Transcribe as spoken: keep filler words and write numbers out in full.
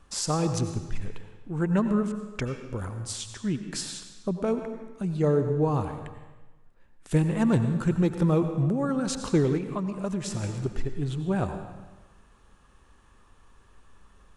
Sides of the pit were a number of dark brown streaks, about a yard wide. Van Emmen could make them out more or less clearly on the other side of the pit as well.